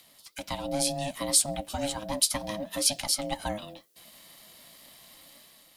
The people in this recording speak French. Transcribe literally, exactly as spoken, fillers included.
est alors désigné à l'Assemblée provisoire d'Amsterdam ainsi qu'à celle de Hollande.